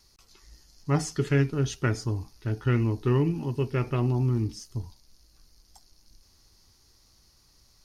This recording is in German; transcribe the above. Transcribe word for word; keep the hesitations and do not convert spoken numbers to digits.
Was gefällt euch besser, der Kölner Dom oder der Berner Münster?